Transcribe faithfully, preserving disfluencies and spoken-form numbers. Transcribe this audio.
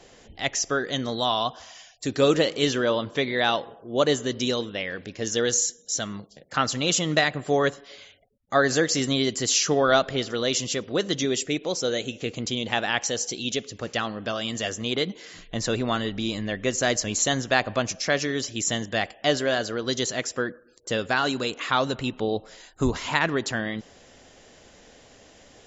expert in the law to go to Israel and figure out what is the deal there, because there was some consternation back and forth. Artaxerxes needed to shore up his relationship with the Jewish people so that he could continue to have access to Egypt to put down rebellions as needed. And so he wanted to be in their good side. So he sends back a bunch of treasures. He sends back Ezra as a religious expert to evaluate how the people who had returned